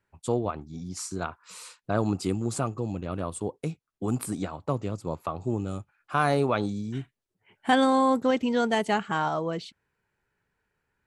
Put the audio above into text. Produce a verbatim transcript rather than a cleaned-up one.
周婉仪医师啊，来我们节目上跟我们聊聊说，哎，蚊子咬到底要怎么防护呢？嗨，婉仪。Hello， 各位听众大家好，我是